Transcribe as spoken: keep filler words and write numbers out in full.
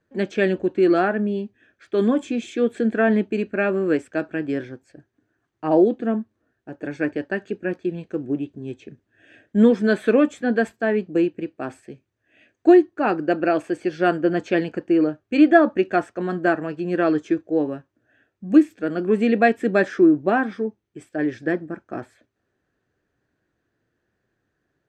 начальнику тыла армии, что ночь еще центральной переправы войска продержатся, а утром отражать атаки противника будет нечем. Нужно срочно доставить боеприпасы. Кой-как добрался сержант до начальника тыла, передал приказ командарма генерала Чуйкова. Быстро нагрузили бойцы большую баржу и стали ждать баркас.